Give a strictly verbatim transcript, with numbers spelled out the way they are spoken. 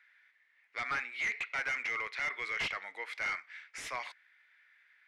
و من یک قدم جلوتر گذاشتم و گفتم ساخت